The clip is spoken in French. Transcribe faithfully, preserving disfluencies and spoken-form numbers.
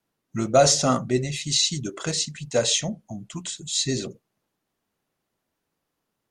Le bassin bénéficie de précipitations en toute saison.